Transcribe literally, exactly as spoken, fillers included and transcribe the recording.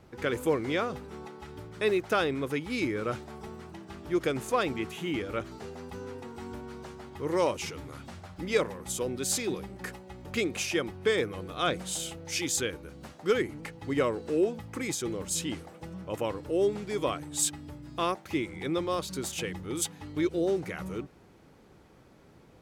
California, any time of the year. You can find it here. Russian, mirrors on the ceiling, pink champagne on ice, she said. Greek, we are all prisoners here, of our own device. Up here in the master's chambers, we all gathered